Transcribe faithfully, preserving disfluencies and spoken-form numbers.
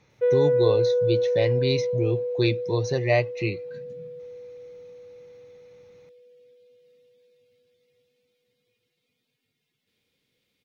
Two goals which Van Beesbroek quipped was a rag trick.